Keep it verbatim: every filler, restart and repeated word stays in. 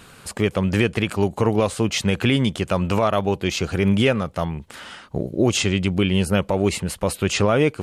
В Москве там две-три круглосуточные клиники, там два работающих рентгена, там очереди были, не знаю, по восемьдесят, по сто человек.